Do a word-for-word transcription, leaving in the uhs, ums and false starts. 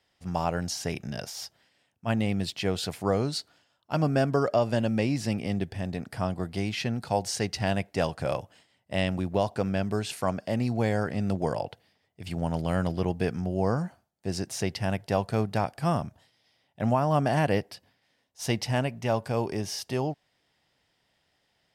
modern Satanists. My name is Joseph Rose. I'm a member of an amazing independent congregation called Satanic Delco, and we welcome members from anywhere in the world. If you want to learn a little bit more, visit satanic delco dot com. And while I'm at it, Satanic Delco is still